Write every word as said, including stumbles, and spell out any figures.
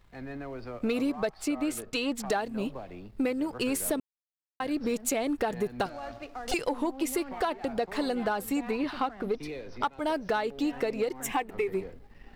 ਮੇਰੀ ਬੱਚੀ ਦੇ ਸਟੇਜ ਡਰ ਨੇ ਮੈਨੂੰ ਇਸ ਸਮੇਂ ਬੇਚੈਨ ਕਰ ਦਿੱਤਾ ਕਿ ਉਹ ਕਿਸੇ ਘੱਟ ਦਖਲਅੰਦਾਜ਼ੀ ਦੇ ਹੱਕ ਵਿੱਚ ਆਪਣਾ ਗਾਇਕੀ ਕਰੀਅਰ ਛੱਡ ਦੇਵੇ।